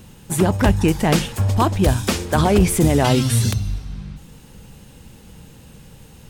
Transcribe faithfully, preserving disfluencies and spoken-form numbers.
Yaprak yeter. Papya, daha iyisine layıksın.